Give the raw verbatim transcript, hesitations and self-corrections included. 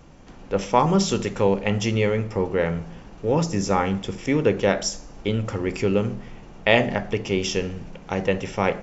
the pharmaceutical engineering programme was designed to fill the gaps in curriculum and application identified